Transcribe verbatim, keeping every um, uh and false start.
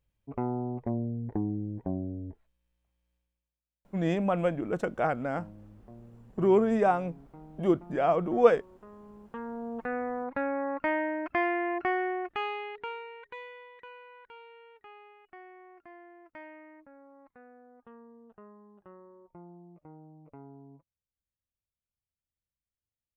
นี้มันวันหยุดราชการนะรู้หรือยังหยุดยาวด้วย